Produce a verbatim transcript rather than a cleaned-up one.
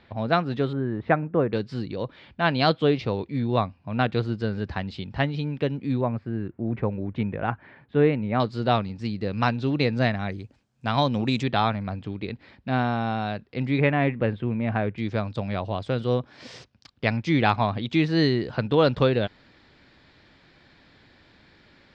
哦，这样子就是相对的自由。那你要追求欲望，哦，那就是真的是贪心，贪心跟欲望是无穷无尽的啦。所以你要知道你自己的满足点在哪里，然后努力去达到你满足点。那 M G K 那一本书里面还有一句非常重要话，虽然说两句啦哈，一句是很多人推的。